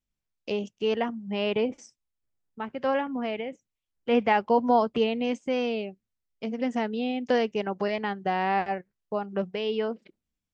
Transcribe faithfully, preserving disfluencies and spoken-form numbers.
es que las mujeres, más que todas las mujeres, les da como, tienen ese, ese pensamiento de que no pueden andar con los vellos